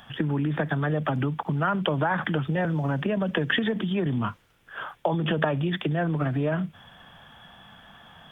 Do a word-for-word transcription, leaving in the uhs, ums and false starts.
στη Βουλή, στα κανάλια παντού, κουνάν το δάχτυλο στη Νέα Δημοκρατία με το εξής επιχείρημα. Ο Μητσοτάκης και η Νέα Δημοκρατία